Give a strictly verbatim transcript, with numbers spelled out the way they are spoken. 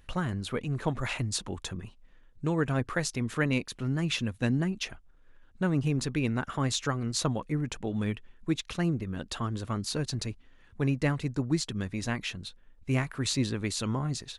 plans were incomprehensible to me, nor had I pressed him for any explanation of their nature, knowing him to be in that high-strung and somewhat irritable mood which claimed him at times of uncertainty, when he doubted the wisdom of his actions, the accuracies of his surmises,